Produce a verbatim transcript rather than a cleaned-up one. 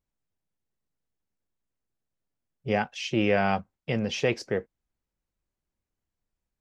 Yeah, she uh in the Shakespeare